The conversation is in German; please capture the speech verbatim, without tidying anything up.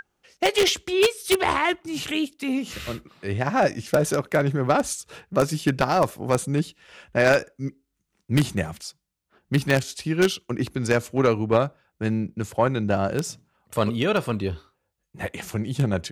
Ja, du spielst überhaupt nicht richtig. Und ja, ich weiß ja auch gar nicht mehr was, was ich hier darf und was nicht. Naja, m- mich nervt's. Mich nervt's tierisch und ich bin sehr froh darüber, wenn eine Freundin da ist. Von ihr oder von dir? Na, von ihr natürlich.